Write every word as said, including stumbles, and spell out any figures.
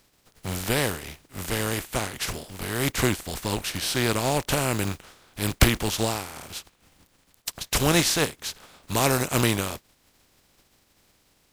very, very factual, very truthful, folks. You see it all the time in, in people's lives. twenty-six, modern, I mean, uh,